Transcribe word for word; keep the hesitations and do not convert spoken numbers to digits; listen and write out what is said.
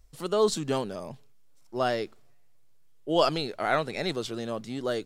For those who don't know, like, well, I mean, I don't think any of us really know. Do you like